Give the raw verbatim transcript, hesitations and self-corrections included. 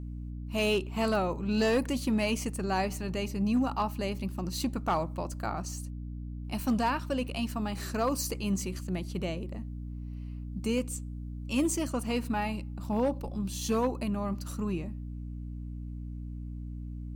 Hey, hallo. Leuk dat je mee zit te luisteren naar deze nieuwe aflevering van de Superpower Podcast. En vandaag wil ik een van mijn grootste inzichten met je delen. Dit inzicht dat heeft mij geholpen om zo enorm te groeien.